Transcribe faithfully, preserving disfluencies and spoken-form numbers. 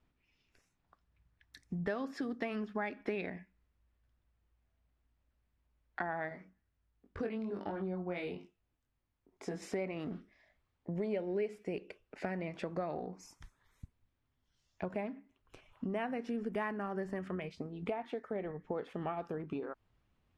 Those two things right there are putting you on your way to setting realistic financial goals. Okay? Now that you've gotten all this information, you got your credit reports from all three bureaus.